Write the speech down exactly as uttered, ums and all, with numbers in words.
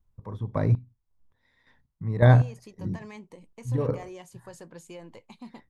por su país. Mira, Sí, sí, y totalmente. Eso es lo que yo, haría si fuese presidente.